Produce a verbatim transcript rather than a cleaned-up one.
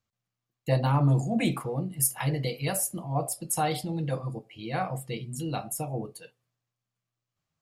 Der Name Rubicon ist eine der ersten Ortsbezeichnungen der Europäer auf der Insel Lanzarote.